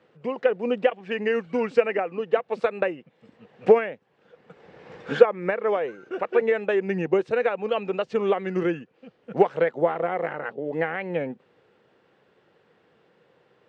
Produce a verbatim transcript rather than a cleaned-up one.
duulkat bu nu jàpp fii ngay duul Sénégal nu jàpp sa ndey point nous am merde waaye fàtta ngeen ndey nit ñi ba Sénégal mënu am da ndax sunu làmmiñ nu rëy wax rek waa raaraara ŋaa ngeen